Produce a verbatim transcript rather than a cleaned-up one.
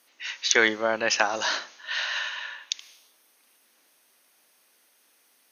就一半那啥了。